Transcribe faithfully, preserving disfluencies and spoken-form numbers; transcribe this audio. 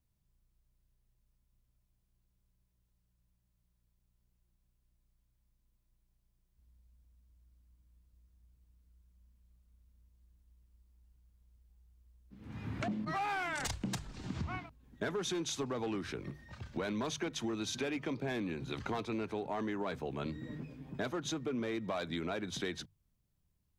Ever since the Revolution, when muskets were the steady companions of Continental Army riflemen, efforts have been made by the United States